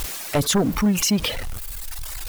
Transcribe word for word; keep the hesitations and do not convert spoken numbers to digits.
Atompolitik.